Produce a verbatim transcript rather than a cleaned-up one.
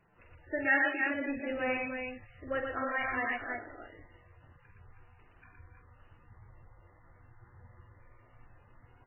So now she's going to be doing what's on my iPad.